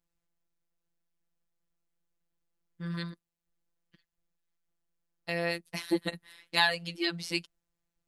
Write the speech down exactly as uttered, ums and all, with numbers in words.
Hı hı. Evet. Yani gidiyor bir şekilde.